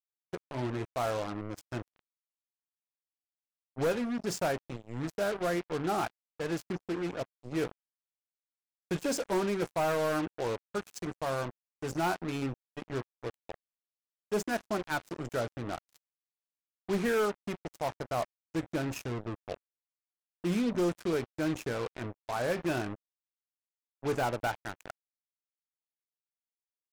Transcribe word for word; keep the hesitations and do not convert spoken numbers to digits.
to own a firearm in this country. Whether you decide to use that right or not, that is completely up to you. So just owning a firearm or purchasing a firearm does not mean that you're political. This next one absolutely drives me nuts. We hear people talk about the gun show loophole. So you can go to a gun show and buy a gun without a background check.